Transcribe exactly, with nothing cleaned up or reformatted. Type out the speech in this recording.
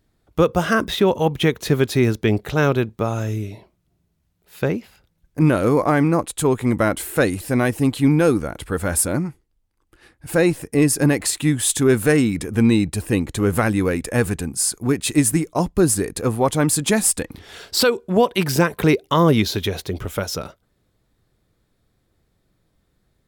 But perhaps your objectivity has been clouded by... faith? No, I'm not talking about faith, and I think you know that, Professor. Faith is an excuse to evade the need to think, to evaluate evidence, which is the opposite of what I'm suggesting. So what exactly are you suggesting, Professor?